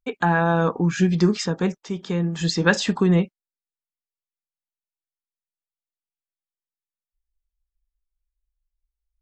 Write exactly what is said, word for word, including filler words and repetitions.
euh, au jeu vidéo qui s'appelle Tekken. Je sais pas si tu connais.